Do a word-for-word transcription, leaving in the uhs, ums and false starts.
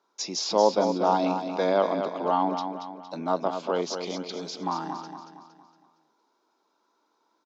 He saw them lying there on the ground. Another phrase came to his mind.